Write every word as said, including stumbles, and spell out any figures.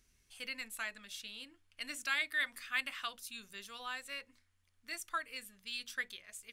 hidden inside the machine. And this diagram kind of helps you visualize it. This part is the trickiest.